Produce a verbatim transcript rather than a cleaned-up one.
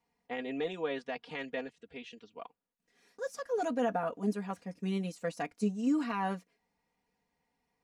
And in many ways, that can benefit the patient as well. Let's talk a little bit about Windsor Healthcare Communities for a sec. Do you have